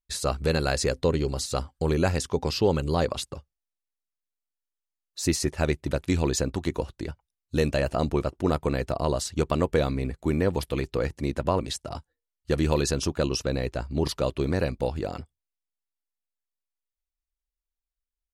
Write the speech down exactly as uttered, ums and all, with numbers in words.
venäläisiä torjumassa oli lähes koko Suomen laivasto. Sissit hävittivät vihollisen tukikohtia. Lentäjät ampuivat punakoneita alas jopa nopeammin kuin Neuvostoliitto ehti niitä valmistaa, ja vihollisen sukellusveneitä murskautui merenpohjaan.